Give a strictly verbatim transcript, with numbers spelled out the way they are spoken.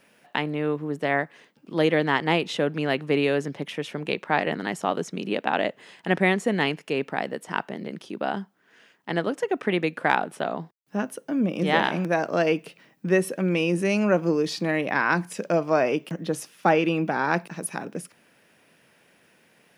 I knew who was there later in that night, showed me like videos and pictures from Gay Pride. And then I saw this media about it. And apparently it's the ninth Gay Pride that's happened in Cuba. And it looked like a pretty big crowd. So that's amazing yeah. that like this amazing revolutionary act of like just fighting back has had this.